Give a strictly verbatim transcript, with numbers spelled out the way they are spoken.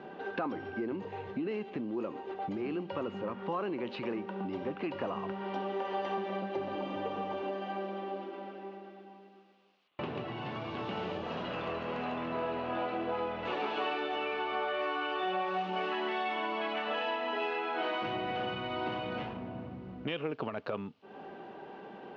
தமிழ் எனும் இணையத்தின் மூலம் மேலும் பல சிறப்பான நிகழ்ச்சிகளை நீங்கள் கேட்கலாம். நேயர்களுக்கு வணக்கம்.